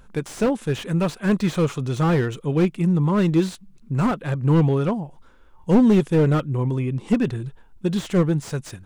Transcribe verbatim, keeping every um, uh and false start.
that selfish and thus antisocial desires awake in the mind is not abnormal at all. Only if they are not normally inhibited, the disturbance sets in.